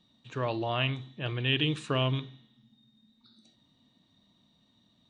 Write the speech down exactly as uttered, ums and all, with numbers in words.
Draw a line emanating from